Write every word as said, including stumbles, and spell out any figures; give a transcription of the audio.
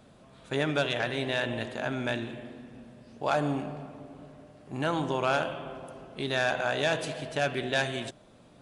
فينبغي علينا أن نتأمل وأن ننظر إلى آيات كتاب الله